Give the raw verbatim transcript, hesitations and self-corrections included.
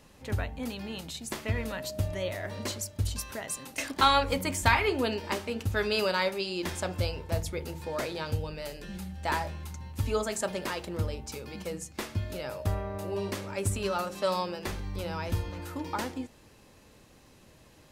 by any means. She's very much there. She's she's present. Um, it's exciting when, I think for me, when I read something that's written for a young woman mm-hmm. that feels like something I can relate to, because, you know, I see a lot of film and, you know, I like, who are these